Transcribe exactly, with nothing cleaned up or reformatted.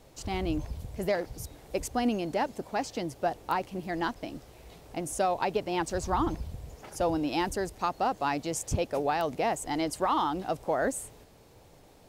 Understanding, because they're explaining in depth the questions, but I can hear nothing. And so I get the answers wrong. So when the answers pop up, I just take a wild guess, and it's wrong, of course.